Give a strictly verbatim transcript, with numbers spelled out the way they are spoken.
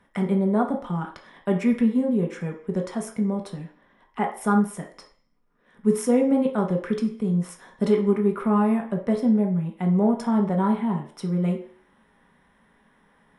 and in another part a drooping heliotrope with a Tuscan motto, "At sunset," with so many other pretty things that it would require a better memory and more time than I have to relate